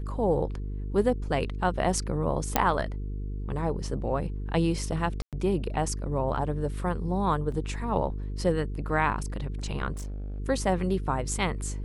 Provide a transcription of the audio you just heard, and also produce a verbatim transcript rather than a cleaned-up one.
cold with a plate of escarole salad. When I was a boy, I used to have to dig escarole out of the front lawn with a trowel so that the grass could have a chance. For seventy-five cents,